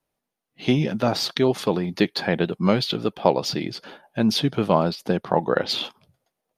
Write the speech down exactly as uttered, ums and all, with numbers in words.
He thus skillfully dictated most of the policies and supervised their progress.